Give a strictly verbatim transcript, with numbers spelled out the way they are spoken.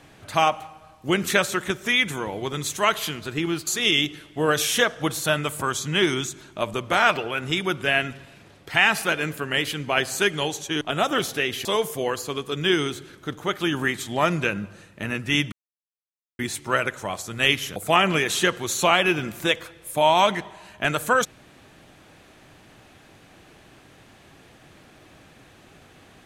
Top Winchester Cathedral with instructions that he would see where a ship would send the first news of the battle, and he would then pass that information by signals to another station, so forth, so that the news could quickly reach London and indeed be spread across the nation. Well, finally, a ship was sighted in thick fog, and the first